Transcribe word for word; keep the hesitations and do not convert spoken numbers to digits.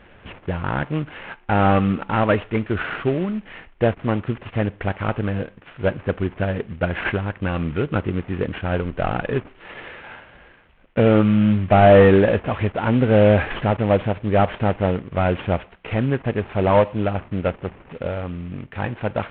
sagen, ähm, aber ich denke schon, dass man künftig keine Plakate mehr seitens der Polizei beschlagnahmen wird, nachdem jetzt diese Entscheidung da ist. Ähm, weil es auch jetzt andere Staatsanwaltschaften gab. Staatsanwaltschaft Chemnitz hat jetzt verlauten lassen, dass das ähm, kein Verdacht